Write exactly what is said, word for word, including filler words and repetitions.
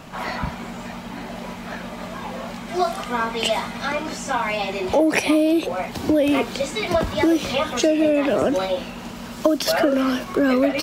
Look, Robbie, I'm sorry I didn't okay. Wait. I just didn't want the other campers to think that was lame. Oh, it's turned on, bro.